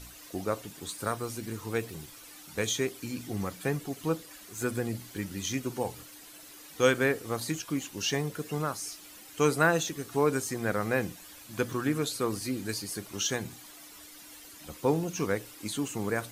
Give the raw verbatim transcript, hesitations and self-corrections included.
когато пострада за греховете ни, беше и умъртвен по плът, за да ни приближи до Бога. Той бе във всичко изкушен като нас. Той знаеше какво е да си наранен, да проливаш сълзи, да си съкрушен. Напълно човек Исус умря в